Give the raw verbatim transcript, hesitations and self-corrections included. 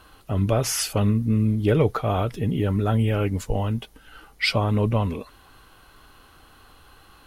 Am Bass fanden Yellowcard in ihrem langjährigen Freund Sean O'Donnell.